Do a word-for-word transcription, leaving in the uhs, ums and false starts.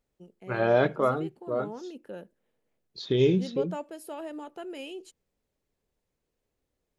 é, É, inclusive claro, claro. econômica, Sim, de sim. botar o pessoal remotamente.